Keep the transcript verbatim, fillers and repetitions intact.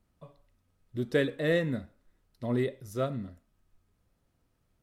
de telle haine dans les âmes.